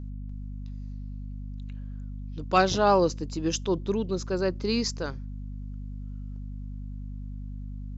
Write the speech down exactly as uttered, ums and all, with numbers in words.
Ну пожалуйста, тебе что, трудно сказать триста?